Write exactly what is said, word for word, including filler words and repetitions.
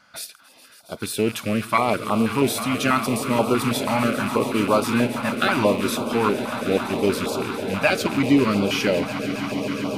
Episode twenty-five. I'm your host, Steve Johnson, small business owner and Berkeley resident, and I love to support local businesses. And that's what we do on this show.